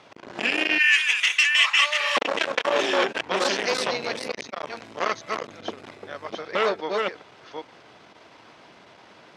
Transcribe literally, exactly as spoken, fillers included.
Ja, wacht even. Ik loop wel.